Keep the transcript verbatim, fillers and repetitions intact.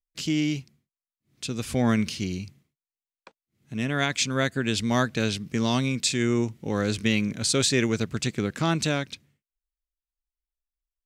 key to the foreign key. An interaction record is marked as belonging to or as being associated with a particular contact.